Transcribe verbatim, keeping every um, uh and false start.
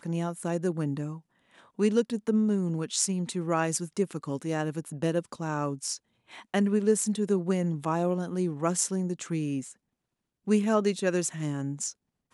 balcony outside the window, we looked at the moon, which seemed to rise with difficulty out of its bed of clouds, and we listened to the wind violently rustling the trees. We held each other's hands.